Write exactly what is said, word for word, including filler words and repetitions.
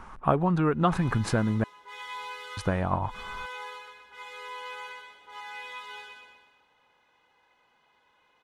I wonder at nothing concerning them as they are.